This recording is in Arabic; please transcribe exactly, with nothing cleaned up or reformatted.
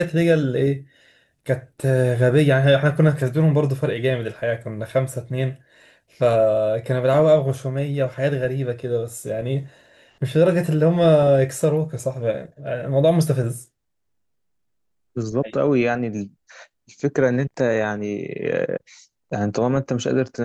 هي اللي ايه، كانت غبية يعني. احنا كنا كاسبينهم برضو فرق جامد الحقيقة، كنا خمسة اتنين. فكانوا بيلعبوا بقى غشومية وحاجات غريبة كده، بس يعني مش لدرجة اللي هما يكسروك يا صاحبي، يعني الموضوع مستفز. بالظبط قوي يعني. الفكرة ان انت يعني، يعني طالما انت مش قادر